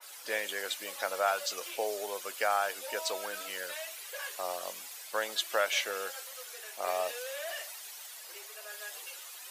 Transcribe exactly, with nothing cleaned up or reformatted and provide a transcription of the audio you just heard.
Danny Jacobs being kind of added to the fold of a guy who gets a win here, um, brings pressure, uh,